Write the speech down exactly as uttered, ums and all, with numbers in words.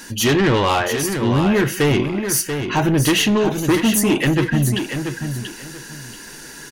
Generalized linear phase have an additional frequency-independent